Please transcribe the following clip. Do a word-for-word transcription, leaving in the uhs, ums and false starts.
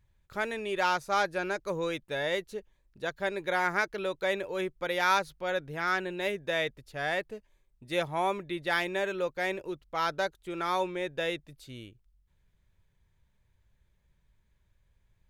खन निराशाजनक होइत अछि जखन ग्राहक लोकनि ओहि प्रयास पर ध्यान नहि दैत छथि जे हम डिजाइनर लोकनि उत्पादक चुनावमे दैत छी।